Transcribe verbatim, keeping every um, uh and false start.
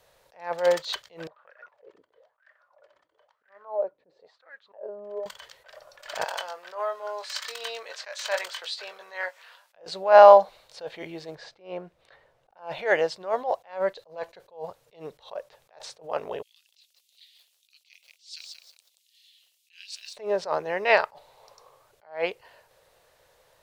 average input, I think. Normal electricity storage, no. Um, normal steam, it's got settings for steam in there as well. So if you're using steam, uh, here it is, normal average electrical input. That's the one we want. Okay, so this thing is on there now. All right.